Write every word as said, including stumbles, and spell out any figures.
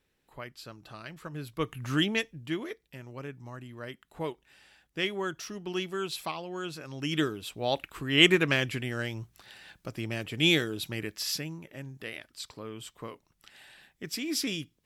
quite some time. From his book, Dream It, Do It. And what did Marty write? Quote, "They were true believers, followers, and leaders. Walt created Imagineering, but the Imagineers made it sing and dance." Close quote. It's easy